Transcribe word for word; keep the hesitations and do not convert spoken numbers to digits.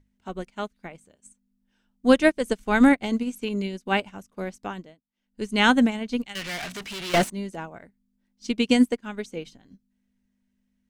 public health crisis. Woodruff is a former N B C News White House correspondent who's now the managing editor of the P B S NewsHour. She begins the conversation.